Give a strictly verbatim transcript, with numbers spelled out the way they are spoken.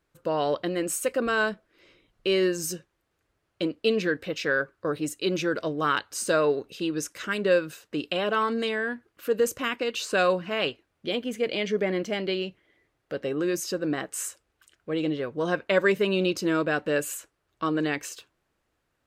ball, and then Sikkema is an injured pitcher, or he's injured a lot, so he was kind of the add-on there for this package. So, hey, Yankees get Andrew Benintendi, but they lose to the Mets. What are you going to do? We'll have everything you need to know about this on the next